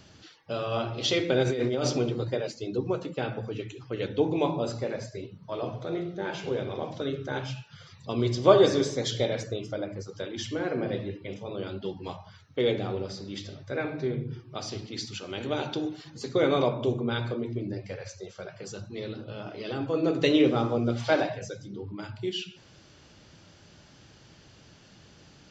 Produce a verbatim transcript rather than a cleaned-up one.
És éppen ezért mi azt mondjuk a keresztény dogmatikában, hogy a, hogy a dogma az keresztény alaptanítás, olyan alaptanítás, amit vagy az összes keresztény felekezet elismer, mert egyébként van olyan dogma, például az, hogy Isten a teremtő, az, hogy Krisztus a megváltó. Ezek olyan alapdogmák, amik minden keresztény felekezetnél jelen vannak, de nyilván vannak felekezeti dogmák is,